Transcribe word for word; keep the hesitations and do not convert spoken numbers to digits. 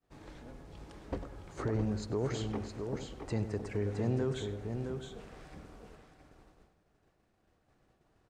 Frameless doors, frameless doors, tinted rear windows, windows.